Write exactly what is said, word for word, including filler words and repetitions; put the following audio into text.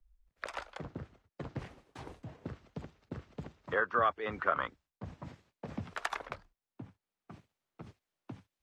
Airdrop incoming.